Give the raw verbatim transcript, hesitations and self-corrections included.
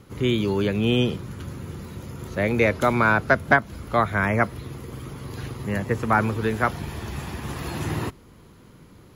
ที่อยู่อย่างนี้แสงแดดก็มาแป๊บๆก็หายครับเนี่ยเทศบาลเมืองสุรินทร์ครับ